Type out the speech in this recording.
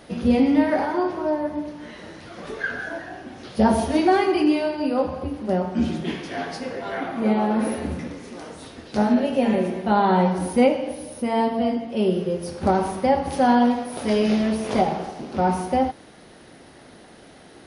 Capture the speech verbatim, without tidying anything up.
Kinderarbeit. Just reminding you, you'll be, well. Yeah. From the beginning. Five, six, seven, eight. It's cross step side, sailor step. Cross step.